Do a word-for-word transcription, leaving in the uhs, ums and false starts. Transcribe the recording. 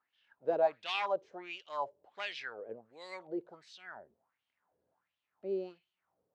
that idolatry of pleasure and worldly concern be